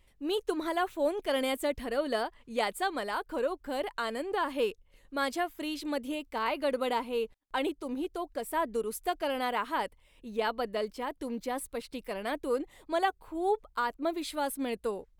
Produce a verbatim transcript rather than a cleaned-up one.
मी तुम्हाला फोन करण्याचं ठरवलं याचा मला खरोखर आनंद आहे. माझ्या फ्रीजमध्ये काय गडबड आहे आणि तुम्ही तो कसा दुरुस्त करणार आहात याबद्दलच्या तुमच्या स्पष्टीकरणातून मला खूप आत्मविश्वास मिळतो.